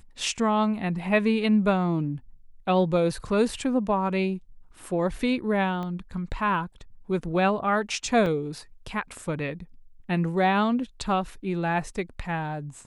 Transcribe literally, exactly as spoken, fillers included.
strong and heavy in bone, elbows close to the body, four feet round, compact, with well-arched toes, cat-footed, and round, tough, elastic pads.